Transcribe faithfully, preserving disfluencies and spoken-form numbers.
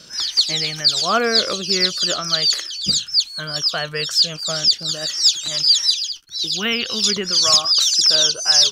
anything. And then the water over here, put it on like, I don't know, like five bricks, three in front, two in back. And way over did the rocks because I